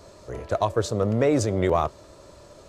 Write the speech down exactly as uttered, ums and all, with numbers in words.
to offer some amazing new options.